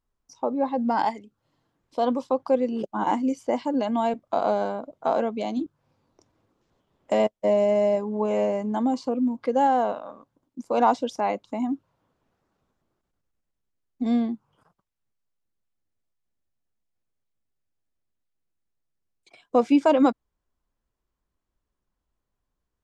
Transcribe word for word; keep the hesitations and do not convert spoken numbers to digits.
صحابي واحد مع اهلي. فانا بفكر اللي مع اهلي الساحل لانه هيبقى اقرب يعني. آه، آه، وانما شرم وكده فوق العشر ساعات، فاهم. امم. هو في فرق ما